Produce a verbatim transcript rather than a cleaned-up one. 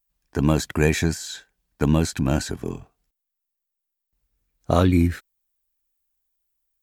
the most gracious, the most merciful. I'll leave.